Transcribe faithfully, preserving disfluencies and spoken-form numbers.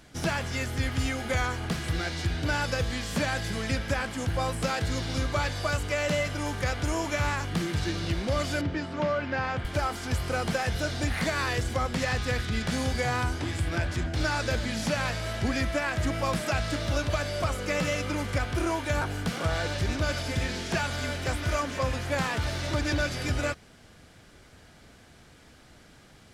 Если вьюга, значит надо бежать, улетать, уползать, уплывать поскорей друг от друга. Мы же не можем безвольно, оставшись страдать, задыхаясь в объятиях недуга. И значит надо бежать, улетать, уползать, уплывать поскорей друг от друга. Поодиночке лишь жарким костром полыхать, в одиночке дрожать.